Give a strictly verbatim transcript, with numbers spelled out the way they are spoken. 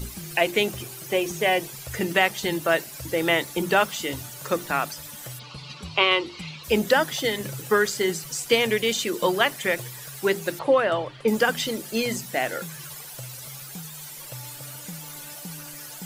I think they said convection, but they meant induction cooktops. And induction versus standard issue electric with the coil, induction is better.